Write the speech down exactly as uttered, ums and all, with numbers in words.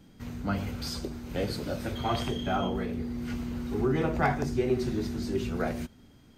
my hips. Okay, so that's a constant battle right here. So we're gonna practice getting to this position, right?